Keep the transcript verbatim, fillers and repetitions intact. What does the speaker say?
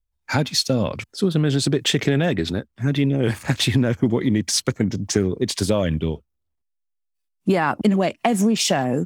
How do you start? It's always it's a bit chicken and egg, isn't it? How do you know? How do you know what you need to spend until it's designed? Or yeah, in a way, every show